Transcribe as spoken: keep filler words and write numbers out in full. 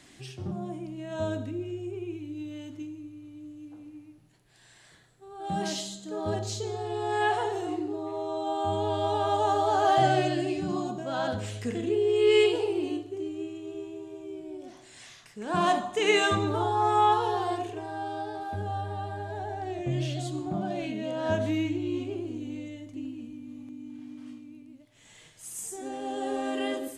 Kad ti moraš moja biti.